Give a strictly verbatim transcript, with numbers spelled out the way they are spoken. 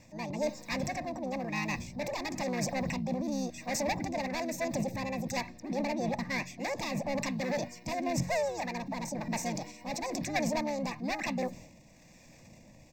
naye agitata ku nyamu runana batuga amatutalimuzi obukadde bubiri osobola okutegera abantu balina sente zifaanana zitya byembala byebyo aha leetazi obukadde bubiri talimuzi abana abasiri bakuba sente okimanyi nti tuwa ziba mwenda n'obukadde